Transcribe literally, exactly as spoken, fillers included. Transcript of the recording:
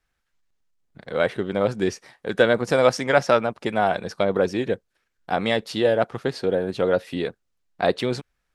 Eu acho que eu vi um negócio desse. Eu também aconteceu um negócio engraçado, né? Porque na, na escola em Brasília, a minha tia era professora, né, de geografia. Aí tinha uns